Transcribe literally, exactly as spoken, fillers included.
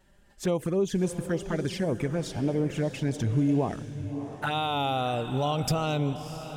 So for those who missed the first part of the show, give us another introduction as to who you are. Uh, long time